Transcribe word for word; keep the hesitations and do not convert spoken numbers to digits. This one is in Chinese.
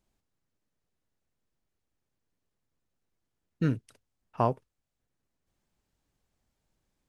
嗯，好。